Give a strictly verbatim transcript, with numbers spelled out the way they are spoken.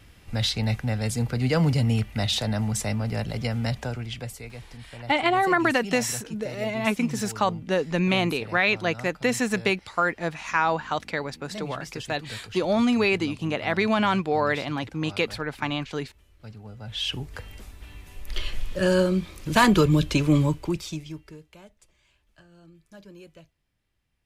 mesének nevezünk, vagy úgy amúgy a népmese nem muszáj magyar legyen, mert arról is beszélgettünk vele. And, and I remember that this, I think this is called the, the mandate, right? Like that this is a big part of how healthcare was supposed to work, is that the only way that you can get everyone on board and like make it sort of financially... Vagy olvassuk. Vándormotívumok, úgy hívjuk őket. Nagyon érdekes.